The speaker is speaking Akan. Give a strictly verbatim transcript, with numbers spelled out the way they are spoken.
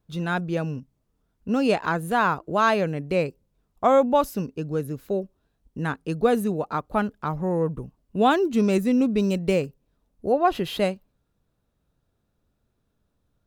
gyinabea mu no yɛ adze a wɔayɛ no dɛ ɔrebɔsom eguadzifo na eguadzi wɔ akwan ahorow do. Wɔn dwumadzi no bi nye dɛ wɔbɔhwehwɛ